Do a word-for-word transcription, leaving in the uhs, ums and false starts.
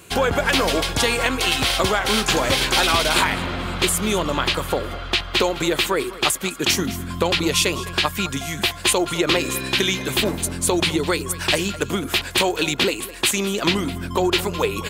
Boy, better know, J M E, a right rude boy, allowed a high. It's me on the microphone. Don't be afraid, I speak the truth. Don't be ashamed, I feed the youth. So be amazed, delete the fools, so be erased. I heat the booth, totally blazed. See me and move, go different way.